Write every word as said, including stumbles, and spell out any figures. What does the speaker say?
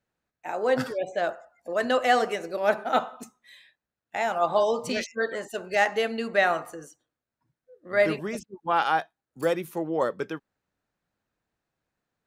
I wasn't dressed up. There wasn't no elegance going on. I had a whole T-shirt and some goddamn New Balances. Ready. The reason why I ready for war, but the